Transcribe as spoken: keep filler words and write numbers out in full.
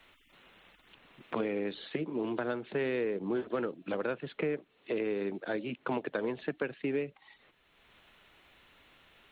Pues sí, un balance muy bueno. La verdad es que eh, allí como que también se percibe